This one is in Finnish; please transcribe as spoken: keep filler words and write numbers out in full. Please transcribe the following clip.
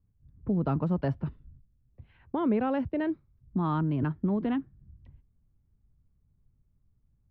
Puhutaanko sotesta? Mä oon Mira Lehtinen. Mä oon Niina Nuutinen.